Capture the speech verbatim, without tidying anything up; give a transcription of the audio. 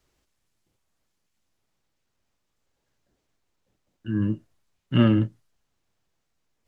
Ừ. Ừ.